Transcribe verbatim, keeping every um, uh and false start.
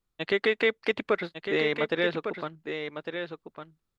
¿Qué, qué, qué, qué tipo de, res- ¿Qué, qué, de qué, qué materiales tipo de res- ocupan? de materiales ocupan?